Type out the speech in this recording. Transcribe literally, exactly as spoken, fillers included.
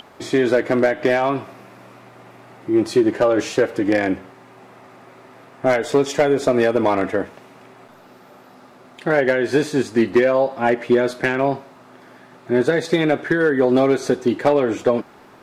As soon as I come back down, you can see the colors shift again. Alright, so let's try this on the other monitor. Alright guys, this is the Dell I P S panel, and as I stand up here you'll notice that the colors don't